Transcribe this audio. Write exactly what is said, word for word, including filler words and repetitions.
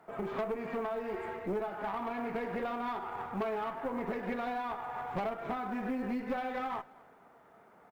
खुशखबरी सुनाई, मेरा काम है मिठाई खिलाना, मैं आपको मिठाई खिलाया, फर्क था जिस दिन जीत जाएगा।